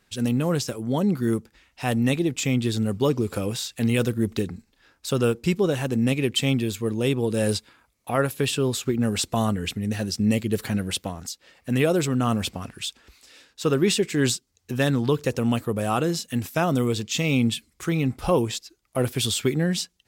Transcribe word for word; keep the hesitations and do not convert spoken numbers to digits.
And they noticed that one group had negative changes in their blood glucose and the other group didn't. So the people that had the negative changes were labeled as artificial sweetener responders, meaning they had this negative kind of response. And the others were non-responders. So the researchers then looked at their microbiotas and found there was a change pre and post artificial sweeteners